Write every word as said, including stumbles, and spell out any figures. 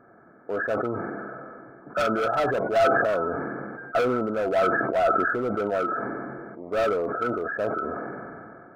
or something. Um, it has a black tongue. I don't even know why it's black. It should have been like red or pink or something.